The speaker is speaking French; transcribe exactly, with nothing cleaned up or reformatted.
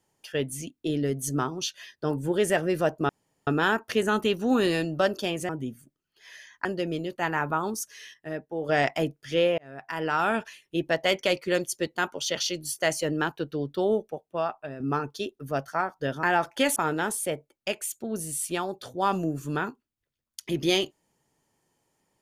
mercredi et le dimanche. Donc, vous réservez votre moment. Présentez-vous une, une bonne quinzaine de rendez-vous. de minutes à l'avance euh, pour euh, être prêt euh, à l'heure et peut-être calculer un petit peu de temps pour chercher du stationnement tout autour pour ne pas euh, manquer votre heure de rentrée. Alors, qu'est-ce que pendant cette exposition, trois mouvements? Eh bien,